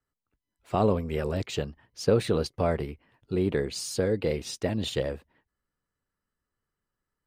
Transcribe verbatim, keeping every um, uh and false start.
Following the election, Socialist Party leader Sergei Stanishev